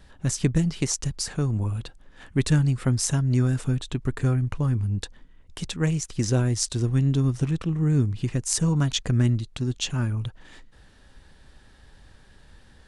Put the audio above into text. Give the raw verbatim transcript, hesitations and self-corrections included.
as he bent his steps homeward, returning from some new effort to procure employment, Kit raised his eyes to the window of the little room he had so much commended to the child,